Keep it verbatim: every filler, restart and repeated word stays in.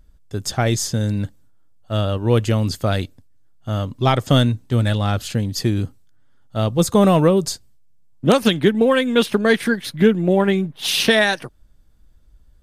the Tyson uh, Roy Jones fight. Um, a lot of fun doing that live stream too. Uh, what's going on, Rhodes? Nothing. Good morning, Mister Matrix. Good morning, chat.